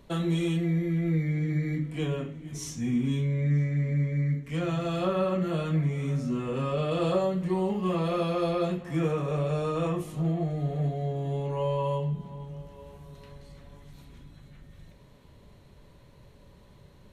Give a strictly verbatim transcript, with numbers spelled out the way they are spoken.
من كأس كان مزاجها كافورا